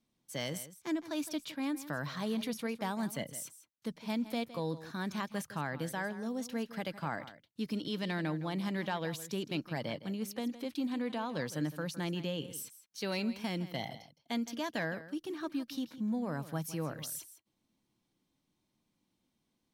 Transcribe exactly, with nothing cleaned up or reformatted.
and a place to transfer high-interest rate balances. The PenFed Gold contactless card is our lowest-rate credit card. You can even earn a one hundred dollars statement credit when you spend fifteen hundred dollars in the first ninety days. Join PenFed, and together we can help you keep more of what's yours.